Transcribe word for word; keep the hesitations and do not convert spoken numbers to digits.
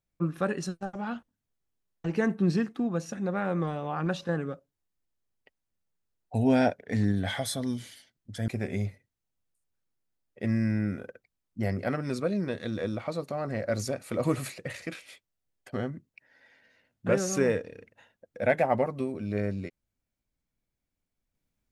الفرق سبعة. بعد كده انتوا نزلتوا، بس احنا بقى ما وقعناش تاني بقى. هو اللي حصل زي كده ايه، ان يعني انا بالنسبه لي ان ال- اللي حصل طبعا هي ارزاق في الاول وفي الاخر. تمام. ايوه بس طبعا. راجعه برضو